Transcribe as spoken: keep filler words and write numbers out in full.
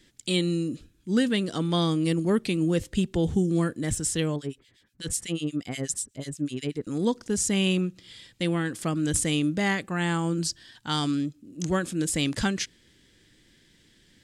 in living among and working with people who weren't necessarily the same as as me. They didn't look the same. They weren't from the same backgrounds, um, weren't from the same country.